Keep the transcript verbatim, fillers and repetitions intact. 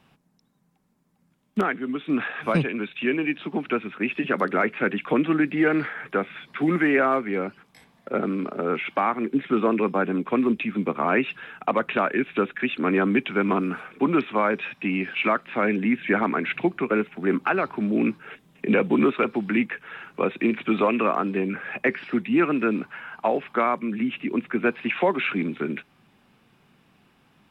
Nein, wir müssen weiter investieren in die Zukunft, das ist richtig, aber gleichzeitig konsolidieren. Das tun wir ja. Wir ähm, äh, sparen insbesondere bei dem konsumtiven Bereich. Aber klar ist, das kriegt man ja mit, wenn man bundesweit die Schlagzeilen liest. Wir haben ein strukturelles Problem aller Kommunen in der Bundesrepublik, was insbesondere an den explodierenden Aufgaben liegt, die uns gesetzlich vorgeschrieben sind.